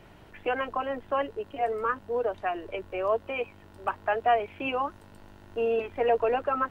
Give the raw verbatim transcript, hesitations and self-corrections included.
reaccionan con el sol y quedan más duros, o sea, el, el pegote es bastante adhesivo y se lo coloca más